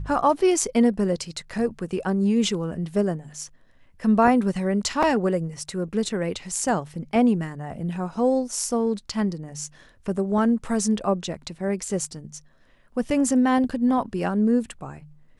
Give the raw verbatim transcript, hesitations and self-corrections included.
Her obvious inability to cope with the unusual and villainous, combined with her entire willingness to obliterate herself in any manner in her whole-souled tenderness for the one present object of her existence, were things a man could not be unmoved by,